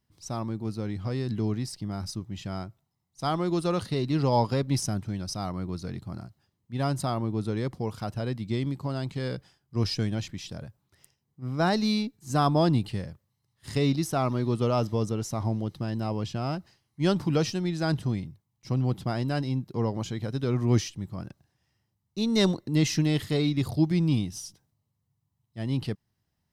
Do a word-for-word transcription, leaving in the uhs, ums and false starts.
سرمایه گذاری های لو ریسکی محسوب میشن. سرمایه گذارا خیلی راغب نیستن تو اینا سرمایه گذاری کنن، میرن سرمایه گذاری پرخطر دیگه ای میکنن که رشد و ایناش بیشتره. ولی زمانی که خیلی سرمایه گذارا از بازار سهام مطمئن نباشن، میان پولاشونو میریزن تو این، چون مطمئنن این اوراق مشارکتی داره رشد میکنه. این نشونه خیلی خوبی نیست. یعنی اینکه